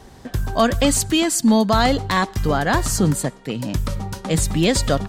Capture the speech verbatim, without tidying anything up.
और S B S mobile app द्वारा सुन सकते हैं। S B S dot